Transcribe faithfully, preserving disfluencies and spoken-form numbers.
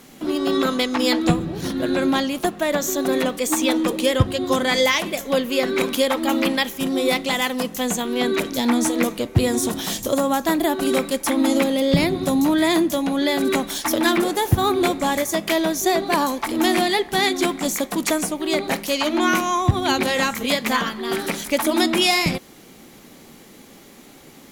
Mínima me miento, lo normalizo pero eso no es lo que siento. Quiero que corra el aire o el viento. Quiero caminar firme y aclarar mis pensamientos. Ya no sé lo que pienso, todo va tan rápido que esto me duele lento. Muy lento, muy lento. Suena blues de fondo, parece que lo sepa. Que me duele el pecho, que se escuchan sus grietas. Que Dios no ahoga, pero aprieta. Que esto me tiene